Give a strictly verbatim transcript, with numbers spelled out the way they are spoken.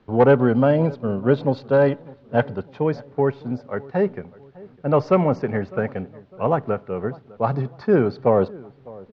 whatever remains from the original state after the choice portions are taken. I know someone sitting here is thinking, I like leftovers. Well, I do too, as far as